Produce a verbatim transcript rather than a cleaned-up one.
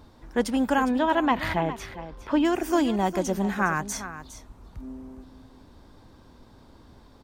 Rydw i'n gwrando ar y merched. Pwy yw'r ddwyna gyda fy nhad?